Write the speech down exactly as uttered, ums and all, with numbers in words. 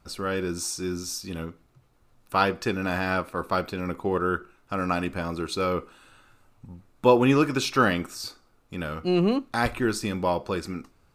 right, is, is you know, five ten and a half or five ten and a quarter, one hundred ninety pounds or so. But when you look at the strengths, you know, mm-hmm. accuracy and ball placement,